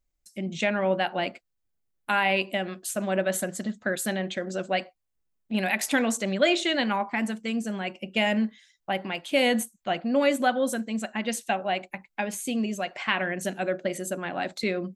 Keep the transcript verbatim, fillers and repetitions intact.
in general that like, I am somewhat of a sensitive person in terms of like, you know, external stimulation and all kinds of things. And like, again, like my kids, like noise levels and things like, I just felt like I, I was seeing these like patterns in other places of my life too.